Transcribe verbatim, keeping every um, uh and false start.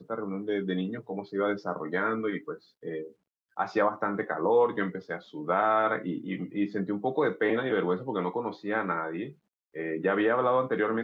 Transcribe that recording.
esta reunión de, de niños, cómo se iba desarrollando y pues eh, hacía bastante calor, yo empecé a sudar y, y, y sentí un poco de pena y vergüenza porque no conocía a nadie. Eh, ya había hablado anteriormente